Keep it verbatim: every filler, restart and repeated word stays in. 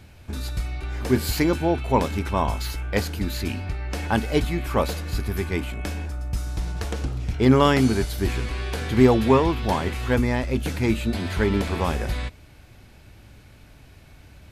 With Singapore Quality Class S Q C and EduTrust certification. In line with its vision to be a worldwide premier education and training provider.